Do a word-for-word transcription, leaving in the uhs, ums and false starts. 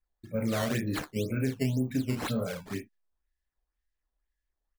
Parlare e discorrere con molti personaggi.